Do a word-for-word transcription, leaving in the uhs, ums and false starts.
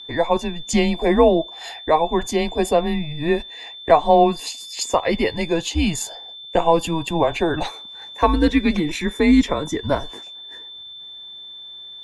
然后就煎一块肉，然后或者煎一块三文鱼，然后撒一点那个 cheese， 然后就就完事儿了。他们的这个饮食非常简单。